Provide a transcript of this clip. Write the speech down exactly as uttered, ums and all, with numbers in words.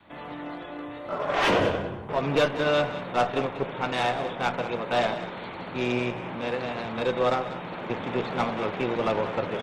अमजद रात्रि में खुद थाने आया, उसने आकर के बताया कि मेरे मेरे द्वारा दीप्ति जोशी नामक लड़की को गला घोट करके